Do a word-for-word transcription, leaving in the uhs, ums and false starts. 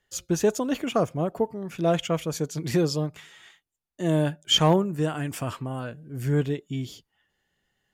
es bis jetzt noch nicht geschafft. Mal gucken, vielleicht schafft das jetzt in dieser Saison. Äh, schauen wir einfach mal, würde ich